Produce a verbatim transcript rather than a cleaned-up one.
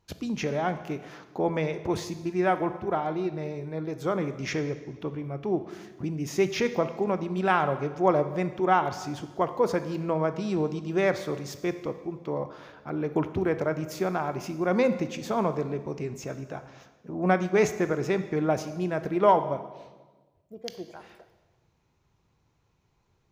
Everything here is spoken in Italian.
spingere anche come possibilità culturali ne, nelle zone che dicevi appunto prima tu. Quindi se c'è qualcuno di Milano che vuole avventurarsi su qualcosa di innovativo, di diverso rispetto appunto alle culture tradizionali, sicuramente ci sono delle potenzialità. Una di queste per esempio è la Simina Triloba. Di che si tratta?